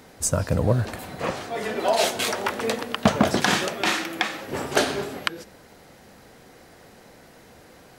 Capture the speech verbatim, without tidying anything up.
It's not going to work.